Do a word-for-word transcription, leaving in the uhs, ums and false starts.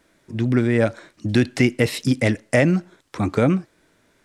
w a deux t f i l m point com.